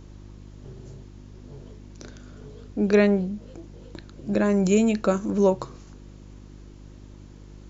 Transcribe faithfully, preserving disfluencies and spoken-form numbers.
гранденико влог